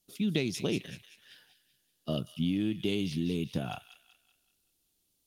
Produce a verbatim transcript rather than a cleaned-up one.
A few days later, a few days later,